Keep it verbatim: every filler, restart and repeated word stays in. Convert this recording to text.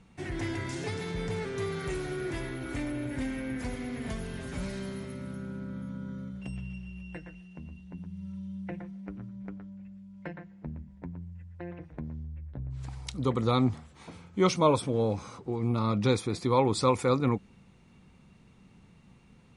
Dobar dan. Još malo smo na jazz festivalu u Saalfeldenu.